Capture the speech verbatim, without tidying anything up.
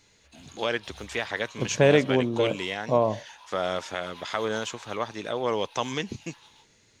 وارد تكون فيها حاجات مش الخارج مناسبة وال للكل يعني. اه ف فباحاول إن أنا أشوفها لوحدي الأول وأطمن